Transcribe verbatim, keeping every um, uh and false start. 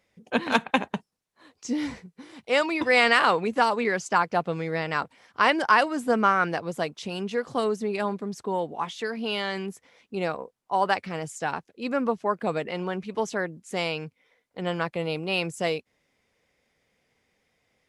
And we ran out. We thought we were stocked up and we ran out. I'm I was the mom that was like, change your clothes when you get home from school, wash your hands, you know, all that kind of stuff, even before COVID. And when people started saying, and I'm not going to name names, say,